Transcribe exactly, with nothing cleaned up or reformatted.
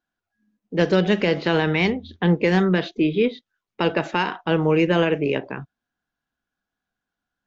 De tots aquests elements en queden vestigis pel que fa al molí de l'Ardiaca.